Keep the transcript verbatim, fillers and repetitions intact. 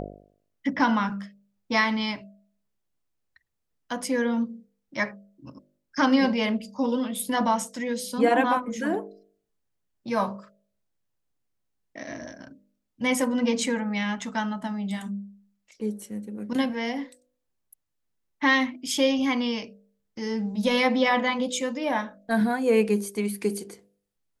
Tıkamak. Yani atıyorum ya, kanıyor diyelim ki, kolun üstüne bastırıyorsun. Ne Yara yapmış bandı. oluyorsun? Yok. Ee, neyse, bunu geçiyorum ya. Çok anlatamayacağım. Geç hadi Bu bakayım. ne be? He, şey hani, e, yaya bir yerden geçiyordu ya. Aha, yaya geçidi, üst geçit.